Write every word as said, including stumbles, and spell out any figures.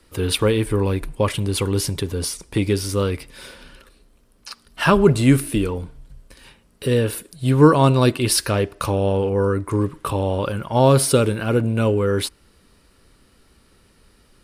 this, right? If you're like watching this or listening to this, because it's like, how would you feel if you were on like a Skype call or a group call and all of a sudden out of nowhere